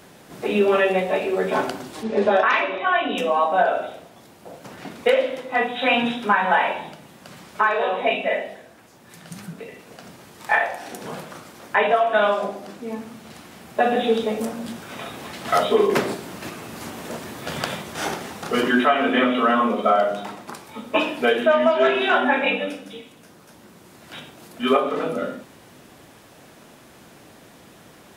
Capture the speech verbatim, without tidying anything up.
Do you want to admit that you were drunk? Is that I'm telling you all both. This has changed my life. I will take this. I, I don't know. Yeah. That's a true statement. Absolutely. But you're trying to dance around the fact that you so, but what do you know? Okay, just... You left them in there.